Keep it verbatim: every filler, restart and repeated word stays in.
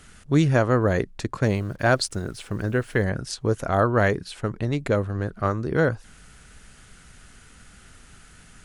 We have a right to claim abstinence from interference with our rights from any government on the earth.